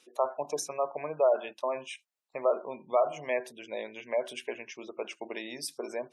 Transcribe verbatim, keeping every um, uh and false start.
que está acontecendo na comunidade. Então, a gente tem vários métodos, né? Um dos métodos que a gente usa para descobrir isso, por exemplo,